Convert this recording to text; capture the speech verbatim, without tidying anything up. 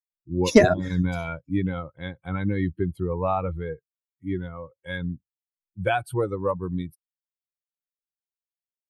What, yeah. When, uh, you know, and, and I know you've been through a lot of it, you know, and that's where the rubber meets